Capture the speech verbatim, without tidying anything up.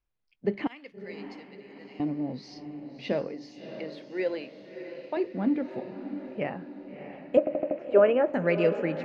The kind of creativity that animals show is is really quite wonderful. Yeah. Joining us on Radio Free